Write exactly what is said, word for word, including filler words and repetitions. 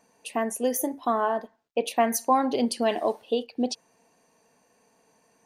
Translucent pod, it transformed into an opaque material.